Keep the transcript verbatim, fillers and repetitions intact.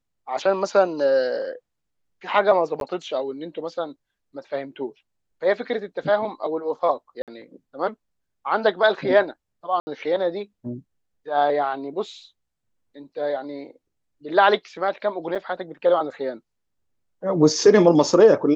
عشان مثلا آه، في حاجه ما ظبطتش، او ان انتوا مثلا ما تفهمتوش. فهي فكره التفاهم او الوفاق يعني. تمام. عندك بقى الخيانه. طبعا الخيانه دي ده يعني بص، انت يعني بالله عليك سمعت كام اغنيه في حياتك بتتكلم عن الخيانه؟ والسينما المصريه كلها